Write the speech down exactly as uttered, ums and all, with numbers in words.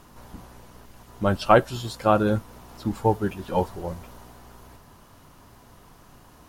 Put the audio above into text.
Mein Schreibtisch ist gerade zu vorbildlich aufgeräumt.